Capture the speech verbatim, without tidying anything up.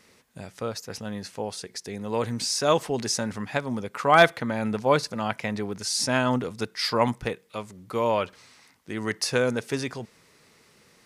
Uh, First Thessalonians four sixteen, the Lord himself will descend from heaven with a cry of command, the voice of an archangel, with the sound of the trumpet of God. The return, the physical